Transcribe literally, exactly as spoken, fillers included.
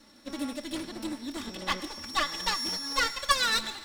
Kita gini, kita gini, kita gini, kita kita kita kita kita kita